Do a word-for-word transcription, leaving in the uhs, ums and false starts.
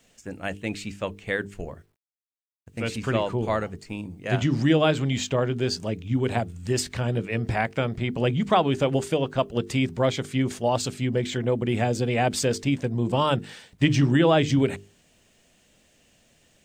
and I think she felt cared for. I think That's she felt cool. part of a team. Yeah. Did you realize when you started this, like, you would have this kind of impact on people? Like, you probably thought, we'll fill a couple of teeth, brush a few, floss a few, make sure nobody has any abscessed teeth and move on. Did you realize you would